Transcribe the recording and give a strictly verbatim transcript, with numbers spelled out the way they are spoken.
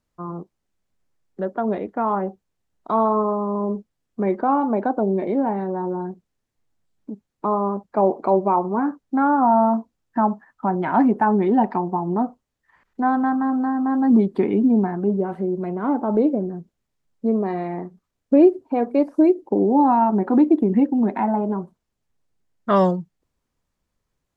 Ờ, để tao nghĩ coi. Ờ, mày có mày có từng nghĩ là là là ờ, cầu cầu vồng á, nó ờ, không, hồi nhỏ thì tao nghĩ là cầu vồng nó nó nó nó nó nó, nó di chuyển, nhưng mà bây giờ thì mày nói là tao biết rồi nè. Nhưng mà thuyết theo cái thuyết của ờ, mày có biết cái truyền thuyết của người Ireland không? Ồ,